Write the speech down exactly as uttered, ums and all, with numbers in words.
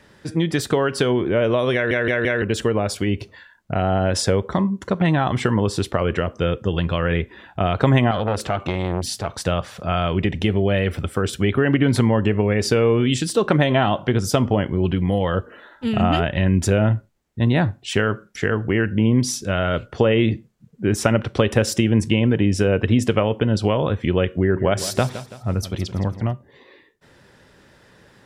This new Discord. So a lot of the guys got our Discord last week. Uh, so come come hang out. I'm sure Melissa's probably dropped the, the link already. Uh, come hang out with us, talk games, talk stuff. Uh, we did a giveaway for the first week. We're going to be doing some more giveaways. So you should still come hang out because at some point we will do more. Mm-hmm. Uh, and uh, and yeah, share share weird memes. Uh, play sign up to play test Steven's game that he's uh, that he's developing as well. If you like Weird West, West stuff, stuff. Uh, that's, that's what he's been working on.